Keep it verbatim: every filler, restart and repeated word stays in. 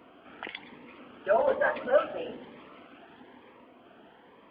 Doors are closing.